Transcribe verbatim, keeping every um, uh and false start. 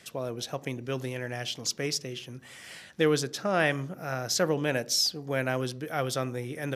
While I was helping to build the International Space Station, there was a time, uh, several minutes, when I was I was on the end